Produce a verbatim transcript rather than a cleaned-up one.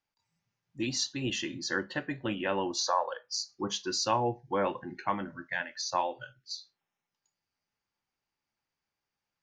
These species are typically yellow solids, which dissolve well in common organic solvents.